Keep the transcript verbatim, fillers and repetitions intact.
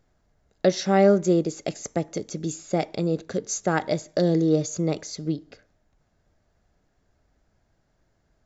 A trial date is expected to be set and it could start as early as next week